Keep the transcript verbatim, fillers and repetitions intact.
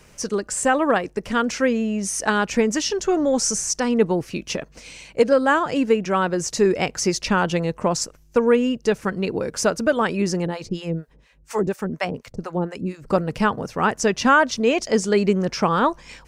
It'll accelerate the country's uh, transition to a more sustainable future. It'll allow E V drivers to access charging across three different networks. So it's a bit like using an A T M for a different bank to the one that you've got an account with, right? So ChargeNet is leading the trial